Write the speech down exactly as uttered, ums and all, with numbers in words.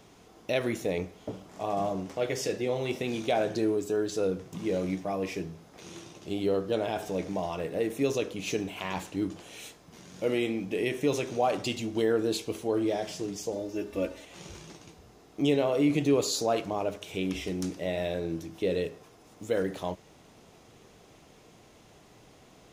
everything. Um, like I said, the only thing you got to do is there's a, you know, you probably should, you're going to have to, like, mod it. It feels like you shouldn't have to. I mean, it feels like, why did you wear this before you actually installed it? But, you know, you can do a slight modification and get it very comfortable.